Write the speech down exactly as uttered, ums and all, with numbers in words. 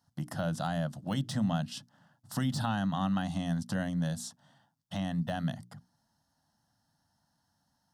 because I have way too much free time on my hands during this pandemic.